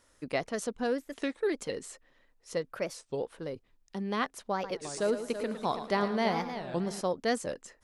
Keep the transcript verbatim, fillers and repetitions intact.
you get, I suppose, the thicker it is, said Chris thoughtfully. And that's why it's so thick and hot down there on the salt desert.